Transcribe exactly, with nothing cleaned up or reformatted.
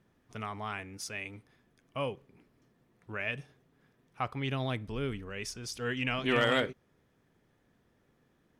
than online saying, oh, red? How come you don't like blue, you racist? Or, you know, You're you know, right, right.